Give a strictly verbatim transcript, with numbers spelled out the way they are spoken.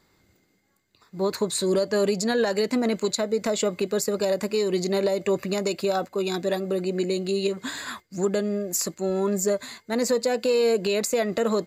बहुत खूबसूरत ओरिजिनल लग रहे थे। मैंने पूछा भी था शॉपकीपर से, वो कह रहा था कि ओरिजिनल है। टोपियाँ देखिए आपको यहाँ पे रंग बिरंगी मिलेंगी। ये वुडन स्पून्स, मैंने सोचा कि गेट से एंटर होते